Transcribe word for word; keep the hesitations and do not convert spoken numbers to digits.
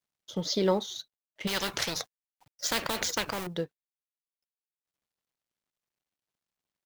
Son silence, puis reprit: cinquante cinquante-deux.